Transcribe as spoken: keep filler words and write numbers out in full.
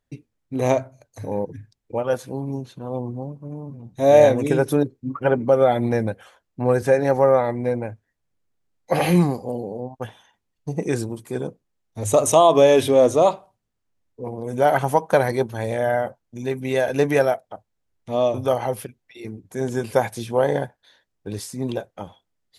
لا. و- ولا تونس ولا المغرب. ها يعني كده مين؟ تونس المغرب بره عننا، موريتانيا بره عننا. اصبر كده. ص- صعبة هي شوية صح؟ لا هفكر هجيبها، يا ليبيا، ليبيا لا. اه. تبدأ بحرف الميم، تنزل تحت شوية. فلسطين لا.